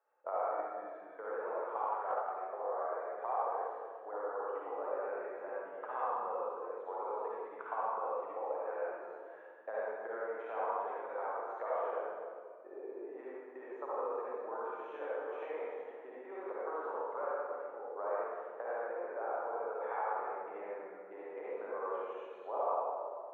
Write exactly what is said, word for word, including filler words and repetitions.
uh, these, these very like contrasting and polarizing topics where, where people's identities then become those things, or those things become those people's identities. And it's very challenging to have discussion if if some of those things were to shift or change. It feels like a personal threat for people, right? And I think that that's what ends up happening in in intimate relationships as well.